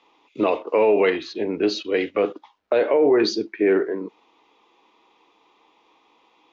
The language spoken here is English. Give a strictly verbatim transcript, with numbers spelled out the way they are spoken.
not always in this way, but I always appear in